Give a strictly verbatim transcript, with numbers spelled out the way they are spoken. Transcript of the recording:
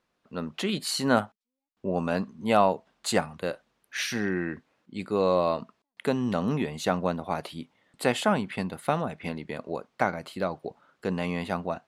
那么这一期呢，我们要讲的是一个跟能源相关的话题。在上一篇的番外篇里边，我大概提到过跟能源相关。